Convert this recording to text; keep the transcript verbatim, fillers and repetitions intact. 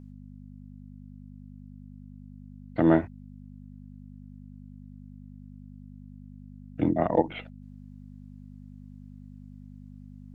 تمام. المعقول.